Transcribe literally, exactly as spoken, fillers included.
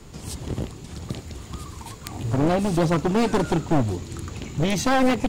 Berlainan dua puluh satu meter terkubur. Bisa hanya